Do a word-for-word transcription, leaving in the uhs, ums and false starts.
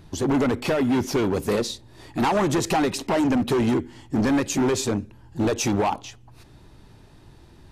So we're going to carry you through with this. And I want to just kind of explain them to you and then let you listen and let you watch.